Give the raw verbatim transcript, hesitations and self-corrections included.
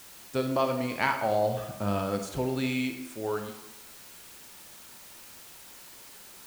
Doesn't bother me at all. Uh, that's totally for